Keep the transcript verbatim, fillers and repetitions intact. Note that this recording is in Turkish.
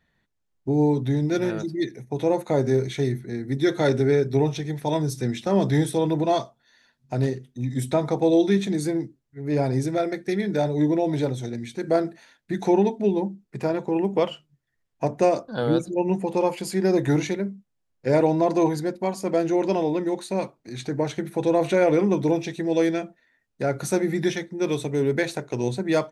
Bu düğünden önce Evet. bir fotoğraf kaydı, şey, e, video kaydı ve drone çekim falan istemişti ama düğün salonu buna hani üstten kapalı olduğu için izin, yani izin vermek demeyeyim de yani uygun olmayacağını söylemişti. Ben bir koruluk buldum. Bir tane koruluk var. Hatta düğün Evet. salonunun fotoğrafçısıyla da görüşelim. Eğer onlarda o hizmet varsa bence oradan alalım. Yoksa işte başka bir fotoğrafçı ayarlayalım da drone çekim olayını ya kısa bir video şeklinde de olsa, böyle beş dakikada olsa bir yap